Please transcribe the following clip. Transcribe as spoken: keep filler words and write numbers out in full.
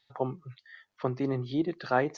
Bomben, von denen jede drei